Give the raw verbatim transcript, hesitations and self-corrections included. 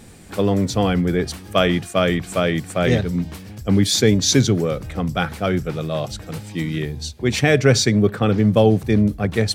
a long time with its fade, fade, fade, fade. Yeah. And, and we've seen scissor work come back over the last kind of few years, which hairdressing were kind of involved in, I guess,